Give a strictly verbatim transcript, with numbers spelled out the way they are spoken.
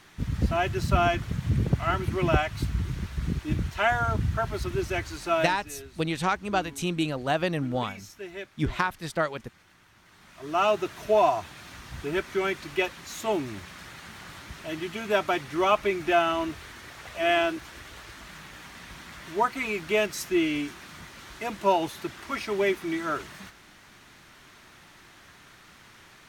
side to side, arms relaxed. The entire purpose of this exercise That's, is... That's when you're talking about the team being eleven and one, you have to start with the... Allow the quad, the hip joint, to get sung. And you do that by dropping down and working against the impulse to push away from the earth.